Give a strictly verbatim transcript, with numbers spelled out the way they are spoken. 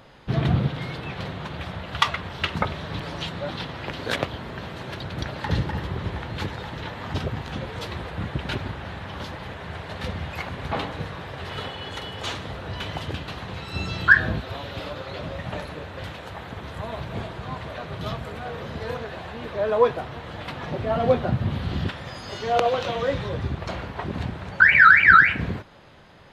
Hay que dar la vuelta, hay que dar la vuelta, hay que dar la vuelta a los vehículos.